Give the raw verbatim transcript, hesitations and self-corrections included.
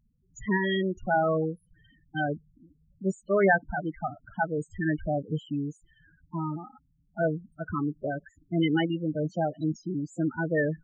ten, twelve, uh, the story arc probably co- covers ten or twelve issues uh, of a comic book, and it might even branch out into some other